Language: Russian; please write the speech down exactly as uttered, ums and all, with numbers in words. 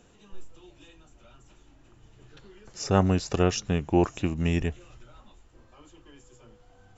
самые страшные горки в мире